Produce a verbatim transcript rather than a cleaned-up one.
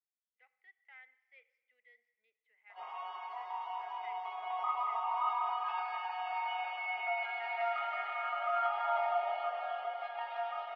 Doctor Tan said students need to have